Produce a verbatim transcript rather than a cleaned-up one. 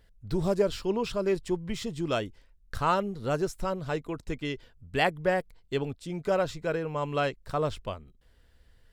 দুহাজার ষোলো সালের চব্বিশে জুলাই, খান রাজস্থান হাইকোর্ট থেকে ব্ল্যাকব্যাক এবং চিঙ্কারা শিকারের মামলায় খালাস পান।